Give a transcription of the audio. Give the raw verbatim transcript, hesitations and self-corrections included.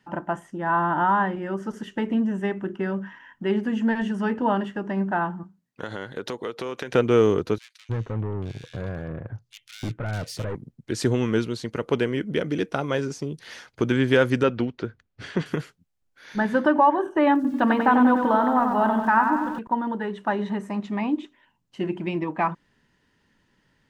para passear. Ah, eu sou suspeita em dizer, porque eu, desde os meus dezoito anos que eu tenho carro. Aham, Eu tô, eu tô tentando, eu tô tentando é, ir pra, pra esse rumo mesmo, assim, pra poder me, me habilitar mais, assim, poder viver a vida adulta. Mas eu tô igual você, também tá no meu plano agora um carro, porque como eu mudei de país recentemente, tive que vender o carro